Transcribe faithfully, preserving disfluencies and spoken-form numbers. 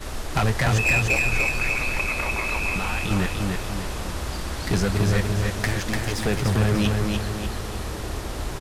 Ale každý, každý má iné, iné, iné. Keď za druhé, každý tie svoje problémy